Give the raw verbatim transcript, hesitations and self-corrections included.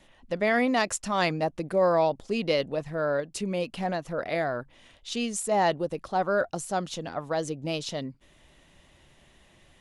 The very next time that the girl pleaded with her to make Kenneth her heir, she said with a clever assumption of resignation,